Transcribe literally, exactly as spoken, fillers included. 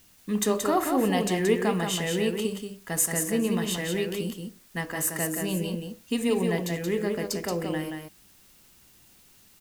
Mto Kofu unatiririka mashariki, kaskazini mashariki na kaskazini, hivyo unatiririka katika wilaya